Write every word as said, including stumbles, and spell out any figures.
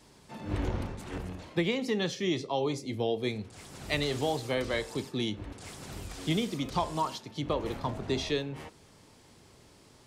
The games industry is always evolving, and it evolves very, very quickly. You need to be top-notch to keep up with the competition.